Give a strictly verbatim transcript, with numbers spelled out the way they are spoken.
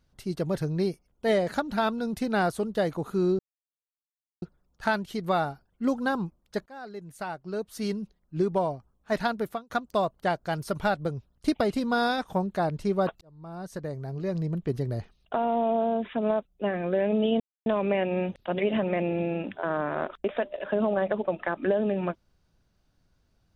ที่จะมาถึงนี้แต่คำถามหนึ่งที่น่าสนใจก็คือท่านคิดว่าลูกน้ำจะกล้าเล่นสากเลิฟซีนหรือบ่ให้ท่านไปฟังคำตอบจากการสัมภาษณ์เบิ่งที่ไปที่มาของการที่ว่าจะมาแสดงหนังเรื่องนี้มันเป็นจังได๋เอ่อสำหรับหนังเรื่องนี้เนาะแม่นตอนนี้ท่านแม่นอ่าเคยร่วมงานกับผู้กำกับเรื่องนึงมา